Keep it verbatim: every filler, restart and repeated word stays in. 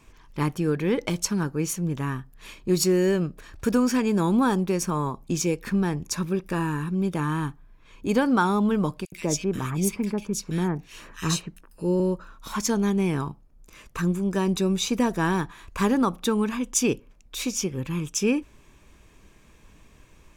라디오를 애청하고 있습니다. 요즘 부동산이 너무 안 돼서 이제 그만 접을까 합니다. 이런 마음을 먹기까지 많이 생각했지만 아쉽고 허전하네요. 당분간 좀 쉬다가 다른 업종을 할지 취직을 할지